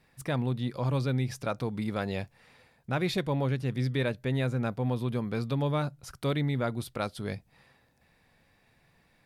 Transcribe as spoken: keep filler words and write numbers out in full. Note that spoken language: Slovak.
ľudí ohrozených stratou bývania. Navyše pomôžete vyzbierať peniaze na pomoc ľuďom bez domova, s ktorými Vagus pracuje.